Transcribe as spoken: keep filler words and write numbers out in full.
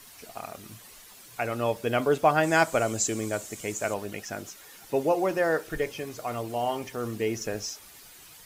Um, I don't know if the numbers behind that, but I'm assuming that's the case. That only makes sense. But what were their predictions on a long-term basis